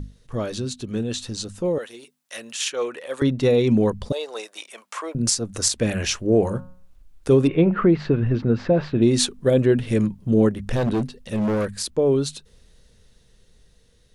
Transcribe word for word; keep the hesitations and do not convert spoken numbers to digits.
Prizes diminished his authority and showed every day more plainly the imprudence of the Spanish War, though the increase of his necessities rendered him more dependent and more exposed